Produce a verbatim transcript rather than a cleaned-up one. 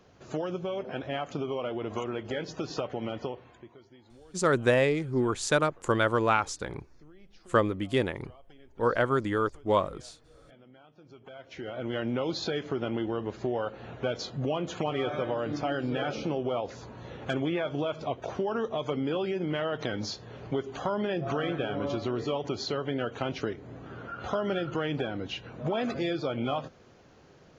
for the vote, and after the vote I would have voted against the supplemental because these These are they who were set up from everlasting, from the beginning, or ever the earth was. And the mountains of Bactria, and we are no safer than we were before. That's one twentieth of our entire national wealth. And we have left a quarter of a million Americans with permanent brain damage as a result of serving their country. Permanent brain damage. When is enough?